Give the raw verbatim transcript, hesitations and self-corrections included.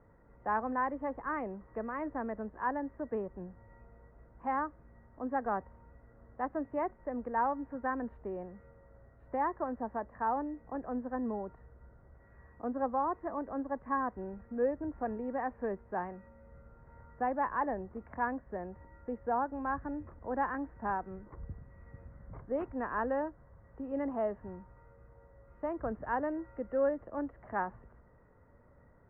Darum lade ich euch ein, gemeinsam mit uns allen zu beten. Herr, unser Gott, lass uns jetzt im Glauben zusammenstehen. Stärke unser Vertrauen und unseren Mut. Unsere Worte und unsere Taten mögen von Liebe erfüllt sein. Sei bei allen, die krank sind, sich Sorgen machen oder Angst haben. Segne alle, die ihnen helfen. Schenk uns allen Geduld und Kraft.